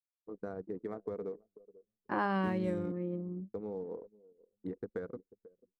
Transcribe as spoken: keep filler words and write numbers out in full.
O sea, yo, yo me acuerdo. Ay, Y oye. como, ¿y este perro?